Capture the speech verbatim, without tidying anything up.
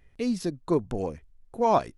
He's a good boy, quite.